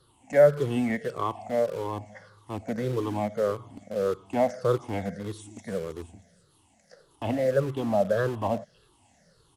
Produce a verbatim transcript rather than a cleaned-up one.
क्या कहेंगे कि आपका और अ, कदीम उलमा का अ, क्या फ़र्क है हदीस के हवाले से? अहले इल्म के माबैन बहुत